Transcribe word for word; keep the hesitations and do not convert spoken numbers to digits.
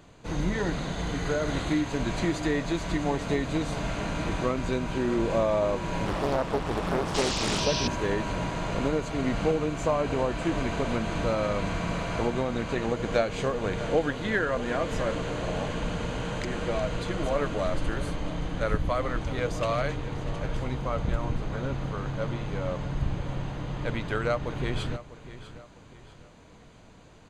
From here, the gravity feeds into two stages, two more stages. It runs in through uh, the pineapple to the first stage and the second stage. And then it's going to be pulled inside to our treatment equipment. Um, and we'll go in there and take a look at that shortly. Over here on the outside of the wall, we've got two water blasters that are five hundred P S I at twenty-five gallons a minute for heavy, uh, heavy dirt application.